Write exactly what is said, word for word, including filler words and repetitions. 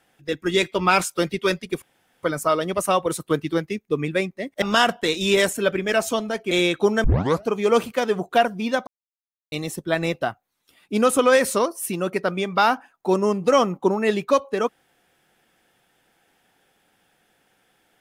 del proyecto Mars veinte veinte, que fue lanzado el año pasado, por eso es veinte veinte, dos mil veinte, en Marte, y es la primera sonda que con una misión astrobiológica de buscar vida en ese planeta. Y no solo eso, sino que también va con un dron, con un helicóptero